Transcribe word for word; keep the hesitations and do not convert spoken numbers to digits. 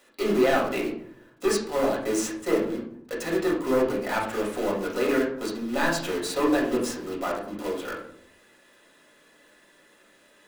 In reality, this boron is thin, a tentative groping after a form that later was mastered so magnificently by the composer.